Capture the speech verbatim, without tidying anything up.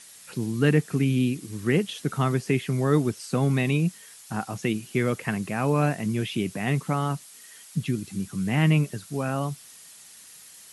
politically rich the conversation were with so many. Uh, I'll say Hiro Kanagawa and Yoshie Bancroft, Julie Tomiko Manning as well.